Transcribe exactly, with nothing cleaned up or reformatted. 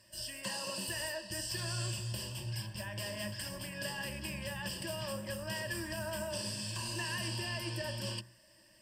幸せでしょ輝く未来に憧れるよ泣いていたと